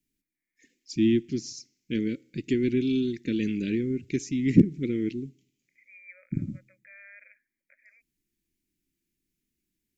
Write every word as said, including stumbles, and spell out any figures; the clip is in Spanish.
Sí, pues eh, hay que ver el calendario, a ver qué sigue para verlo. Sí, va- nos va a tocar